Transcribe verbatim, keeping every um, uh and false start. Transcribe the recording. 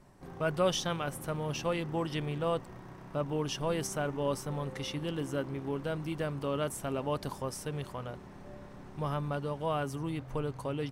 و داشتم از تماشای برج میلاد و برج‌های سر به آسمان کشیده لذت می بردم، دیدم دارد صلوات خاصه می خواند. محمد آقا از روی پل کالج